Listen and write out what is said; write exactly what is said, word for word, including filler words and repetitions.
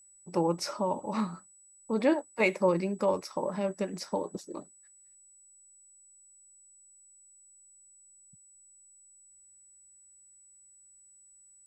多臭？我觉得北投已经够臭了，还有更臭的是吗？